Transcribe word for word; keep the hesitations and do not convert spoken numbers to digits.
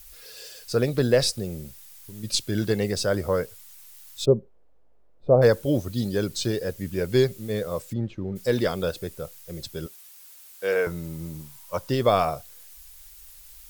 Så længe belastningen på mit spil, den ikke er særlig høj, så, så har jeg brug for din hjælp til, at vi bliver ved med at fintune alle de andre aspekter af mit spil. Øhm, og det var